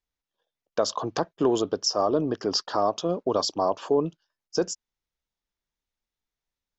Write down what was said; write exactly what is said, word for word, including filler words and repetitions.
Das kontaktlose Bezahlen mittels Karte oder Smartphone setzt